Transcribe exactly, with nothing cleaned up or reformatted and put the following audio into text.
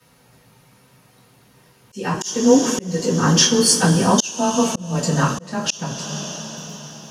Die Abstimmung findet im Anschluss an die Aussprache von heute Nachmittag statt.